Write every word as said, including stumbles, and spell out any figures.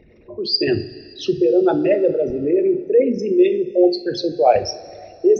por cento, superando a média brasileira em três vírgula cinco pontos percentuais.